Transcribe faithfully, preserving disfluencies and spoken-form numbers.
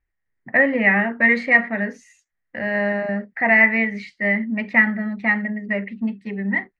Öyle ya. Böyle şey yaparız. Ee, karar veririz işte. Mekandan mı kendimiz böyle piknik gibi mi?